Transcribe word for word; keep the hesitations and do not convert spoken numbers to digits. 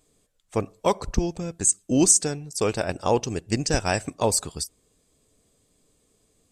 Von Oktober bis Ostern sollte ein Auto mit Winterreifen ausgerüstet